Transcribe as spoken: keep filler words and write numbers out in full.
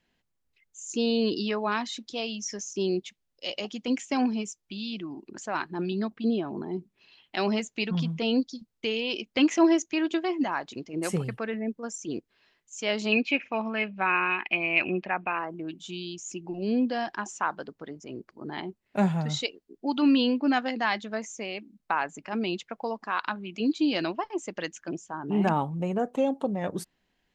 Sim, e eu acho que é isso, assim, tipo, é, é que tem que ser um respiro, sei lá, na minha opinião, né? É um respiro que Uhum. tem que ter, tem que ser um respiro de verdade, entendeu? Porque, Sim. por exemplo, assim, se a gente for levar é, um trabalho de segunda a sábado, por exemplo, né? Tu Aham. che- O domingo, na verdade, vai ser basicamente para colocar a vida em dia, não vai ser para descansar, né? Não, nem dá tempo, né?